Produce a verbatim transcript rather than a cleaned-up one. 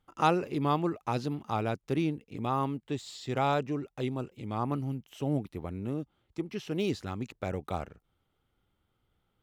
الامام الاعظم اعلی ترین امام تہٕ سراج الائمة امامن ہُنٛد ژونگ تہِ وننہٕ تِم چھِ سُنی اسلامٕکۍ پیروکار۔